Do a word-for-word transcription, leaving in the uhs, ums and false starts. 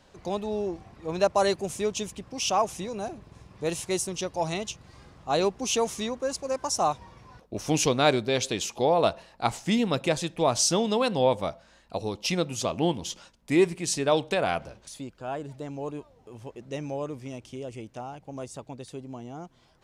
Quando eu me deparei com o fio, eu tive que puxar o fio, né? Verifiquei se não tinha corrente. Aí eu puxei o fio para eles poderem passar. O funcionário desta escola afirma que a situação não é nova. A rotina dos alunos teve que ser alterada. Ficar, eles demoram, demoram vir aqui ajeitar, como isso aconteceu de manhã.